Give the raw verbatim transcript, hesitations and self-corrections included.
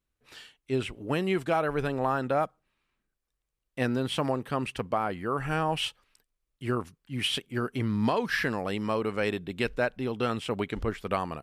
is when you've got everything lined up and then someone comes to buy your house, you're you, you're emotionally motivated to get that deal done so we can push the domino.